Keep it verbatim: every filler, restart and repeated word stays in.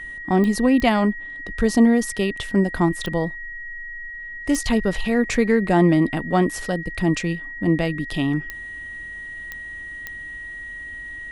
On his way down, the prisoner escaped from the constable. This type of hair-trigger gunman at once fled the country when Begbie came.